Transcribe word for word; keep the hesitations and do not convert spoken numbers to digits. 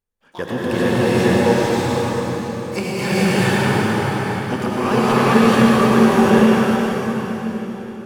ja tutkisin, ei, mutta vain